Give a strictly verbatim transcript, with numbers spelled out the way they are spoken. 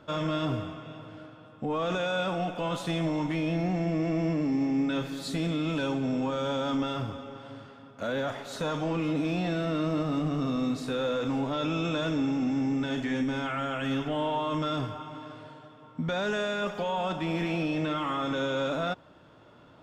ولا أقسم بالنفس اللوامة أيحسب الإنسان أن لن نجمع عظامه بلى قادرين على